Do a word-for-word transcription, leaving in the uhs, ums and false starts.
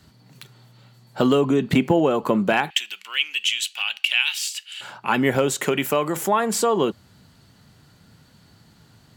Hello, good people. Welcome back to the Bring the Juice podcast. I'm your host, Cody Felger, flying solo.